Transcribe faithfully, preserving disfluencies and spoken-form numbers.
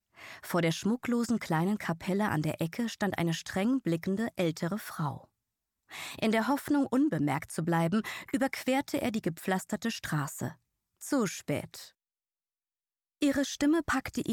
Vor der schmucklosen kleinen Kapelle an der Ecke stand eine streng blickende ältere Frau. In der Hoffnung, unbemerkt zu bleiben, überquerte er die gepflasterte Straße. Zu spät. Ihre Stimme packte